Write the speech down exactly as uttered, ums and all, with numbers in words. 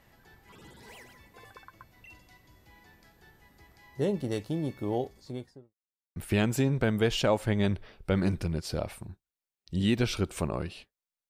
電気で筋肉を刺激する。Im Fernsehen, beim Wäscheaufhängen, beim Internetsurfen. Jeder Schritt von euch.